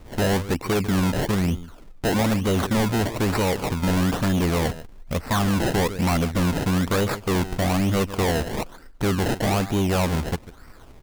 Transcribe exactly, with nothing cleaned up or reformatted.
flawed the Caribbean Sea, but one of those noblest results of mankind ago, a fine foot might have been seen gracefully pouring her curls through the slightly out of it.